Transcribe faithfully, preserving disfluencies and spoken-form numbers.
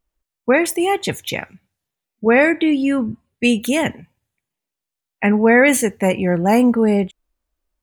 Where's the edge of Jim? Where do you begin? And where is it that your language,